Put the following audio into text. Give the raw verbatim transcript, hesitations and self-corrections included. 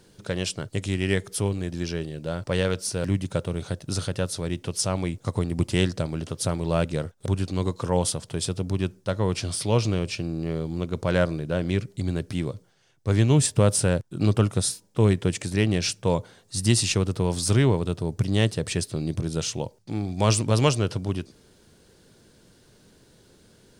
Конечно, некие реакционные движения, да. Появятся люди, которые хот- захотят сварить тот самый какой-нибудь эль там или тот самый лагер. Будет много кроссов. То есть это будет такой очень сложный, очень многополярный, да, мир именно пива. По вину ситуация, но только с той точки зрения, что здесь еще вот этого взрыва, вот этого принятия общественного не произошло. Возможно, это будет